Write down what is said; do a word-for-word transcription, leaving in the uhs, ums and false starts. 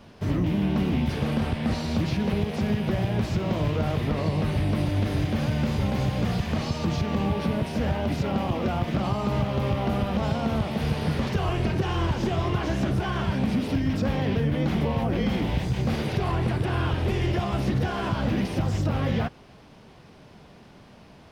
Już ludzie wiedzą dawno, już może serce dawno. Kto i tak da, że on nasze serca, już liczę limit woli. Kto i tak da, i do się da, ich zastaje.